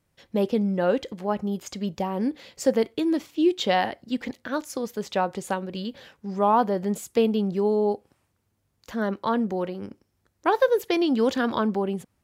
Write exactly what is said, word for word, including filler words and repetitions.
Make a note of what needs to be done so that in the future you can outsource this job to somebody rather than spending your time onboarding, rather than spending your time onboarding